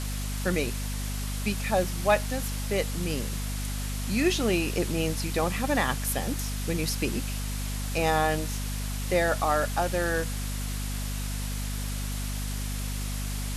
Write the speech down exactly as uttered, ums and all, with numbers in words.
for me. Because what does fit mean? Usually it means you don't have an accent when you speak, and there are other